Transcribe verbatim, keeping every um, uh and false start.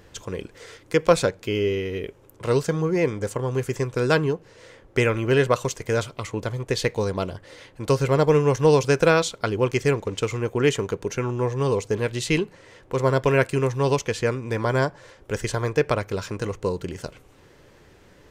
con él. ¿Qué pasa? Que reducen muy bien, de forma muy eficiente el daño, pero a niveles bajos te quedas absolutamente seco de mana. Entonces van a poner unos nodos detrás, al igual que hicieron con Chaos Inoculation, que pusieron unos nodos de Energy Shield, pues van a poner aquí unos nodos que sean de mana precisamente para que la gente los pueda utilizar.